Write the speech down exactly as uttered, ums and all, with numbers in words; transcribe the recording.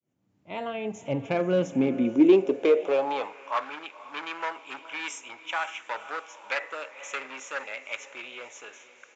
Airlines and travelers may be willing to pay premium or mini- minimum increase in charge for both better services and experiences.